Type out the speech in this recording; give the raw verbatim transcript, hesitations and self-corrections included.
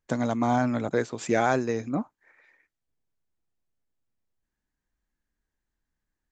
están a la mano, las redes sociales, ¿no?